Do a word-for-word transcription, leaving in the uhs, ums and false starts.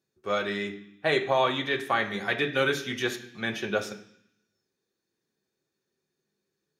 Buddy. Hey, Paul, you did find me. I did notice you just mentioned us